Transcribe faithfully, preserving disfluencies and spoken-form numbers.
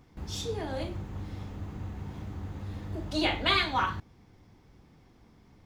เชี่ยเอ้ยกูเกลียดแม่งว่ะ